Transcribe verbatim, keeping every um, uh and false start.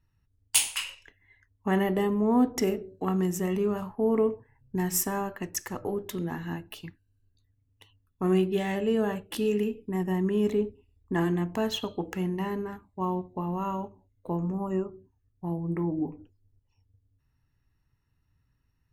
Wanadamu wote wamezaliwa huru na sawa katika utu na haki. Wamejaliwa akili na dhamiri na wanapaswa kupendana wao kwa wao kwa moyo wa undugu.